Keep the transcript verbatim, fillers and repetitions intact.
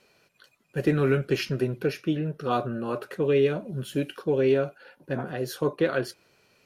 Bei den Olympischen Winterspielen traten Nordkorea und Südkorea beim Eishockey als